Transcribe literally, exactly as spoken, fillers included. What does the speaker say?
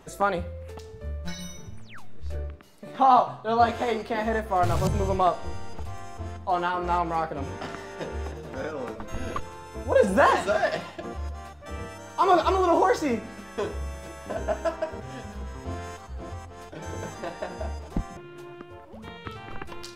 It's funny. Oh, they're like, hey, you can't hit it far enough. Let's move them up. Oh, now, now I'm rocking them. What is that? What is that? I'm a, I'm a little horsey.